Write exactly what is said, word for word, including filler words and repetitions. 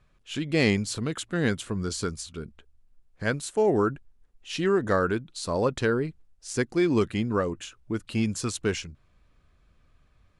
She gained some experience from this incident. Henceforward, she regarded solitary, sickly-looking Roach with keen suspicion.